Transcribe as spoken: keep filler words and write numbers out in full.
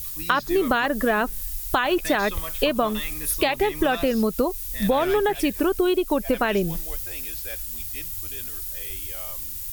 আপনি bar graph, pie chart এবং scatter প্লটের মতো বর্ণনা চিত্র তৈরি করতে পারেন।